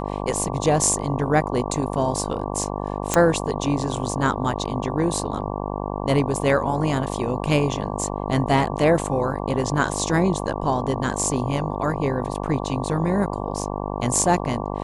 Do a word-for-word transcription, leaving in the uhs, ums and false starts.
it suggests indirectly two falsehoods. First, that Jesus was not much in Jerusalem, that he was there only on a few occasions, and that, therefore, it is not strange that Paul did not see him or hear of his preachings or miracles. And second,